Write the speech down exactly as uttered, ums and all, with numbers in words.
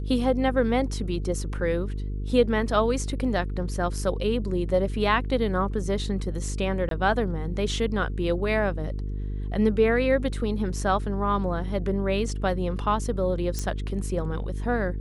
He had never meant to be disapproved. He had meant always to conduct himself so ably that if he acted in opposition to the standard of other men, they should not be aware of it. And the barrier between himself and Romola had been raised by the impossibility of such concealment with her.